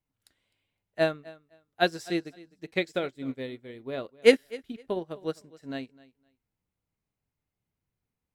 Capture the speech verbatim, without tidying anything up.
Um, as I say, the, the Kickstarter is doing very, very well. If people have listened tonight